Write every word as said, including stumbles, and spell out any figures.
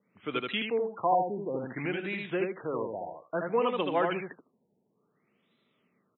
for the people, causes, and communities they care about. As one of the largest